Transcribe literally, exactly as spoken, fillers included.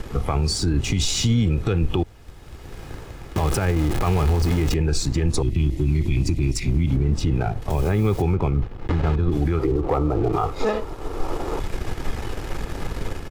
的方式去吸引更多哦，在傍晚或是夜间的时间走到国美馆这个场域里面进来哦。那因为国美馆平常就是五六点就关门了嘛。对。